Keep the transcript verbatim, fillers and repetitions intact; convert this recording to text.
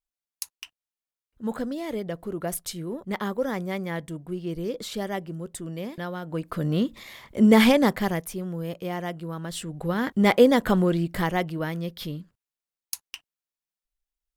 Mũkamia arenda kũruga stew na agũra nyanya ndungu igĩrĩ cia rangi mũtune na wa ngoikoni, na hena karati ĩmwe ya rangi wa macungwa na ĩna kamũri ka rangi wa nyeki.